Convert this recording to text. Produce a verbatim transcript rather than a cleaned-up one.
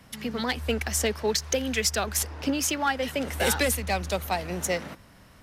people might think are so-called dangerous dogs. Can you see why they think that? It's basically down to dog fighting, isn't it?